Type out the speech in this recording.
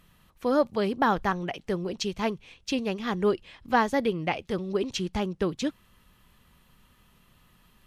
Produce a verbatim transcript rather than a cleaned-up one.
Phối hợp với Bảo tàng Đại tướng Nguyễn Chí Thanh, chi nhánh Hà Nội và gia đình Đại tướng Nguyễn Chí Thanh tổ chức.